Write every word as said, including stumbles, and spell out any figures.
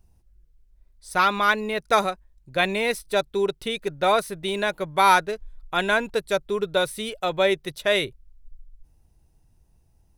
सामान्यतः गणेश चतुर्थीक दस दिनक बाद अनन्त चतुर्दशी अबैत छै।